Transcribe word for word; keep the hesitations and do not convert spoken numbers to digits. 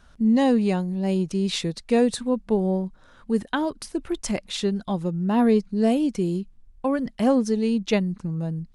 No young lady should go to a ball without the protection of a married lady or an elderly gentleman.